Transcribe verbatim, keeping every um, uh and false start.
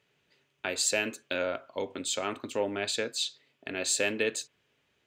I send an open sound control message and I send it